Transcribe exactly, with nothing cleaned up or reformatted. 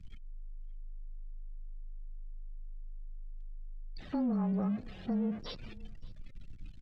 Allah Allah. Evet.